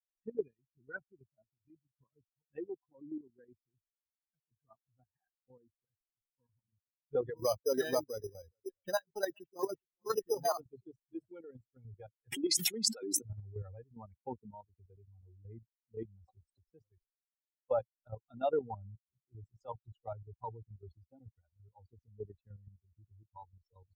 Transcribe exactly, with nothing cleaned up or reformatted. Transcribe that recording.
intimidate the rest of the faculty because they will call you a racist at the drop of a hat or a sexist or a homosexual. They'll get rough. They'll get and, rough right away. Can I? But I just know let's go have this, this winter and spring we've got at least three studies that I'm aware of. I didn't want to quote them all because I didn't want to laden us with statistics. But uh, another one was the self-described Republican versus Democrat. There are also some libertarians and people who call themselves